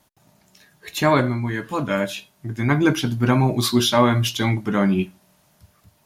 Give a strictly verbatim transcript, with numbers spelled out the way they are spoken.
"Chciałem mu je podać, gdy nagle przed bramą usłyszałem szczęk broni."